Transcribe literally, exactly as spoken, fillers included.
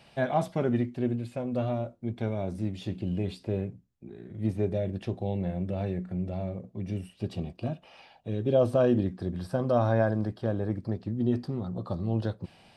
Eğer az para biriktirebilirsem daha mütevazi bir şekilde işte e, vize derdi çok olmayan, daha yakın, daha ucuz seçenekler. E, biraz daha iyi biriktirebilirsem daha hayalimdeki yerlere gitmek gibi bir niyetim var. Bakalım olacak mı?